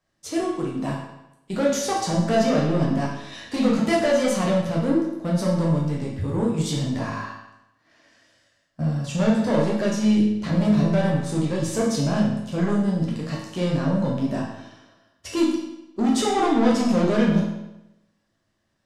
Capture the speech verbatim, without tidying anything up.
새로 꾸린다. 이걸 추석 전까지 완료한다. 그리고 그때까지의 사령탑은 권성동 원내대표로 유지한다. 아, 주말부터 어제까지 당내 반발의 목소리가 있었지만 결론은 이렇게 같게 나온 겁니다. 특히 의총으로 모아진 결과를